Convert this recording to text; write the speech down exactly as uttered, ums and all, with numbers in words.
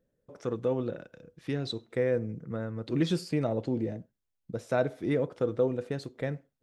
اكتر دولة فيها سكان، ما, ما تقوليش الصين على طول يعني، بس عارف ايه اكتر دولة فيها سكان؟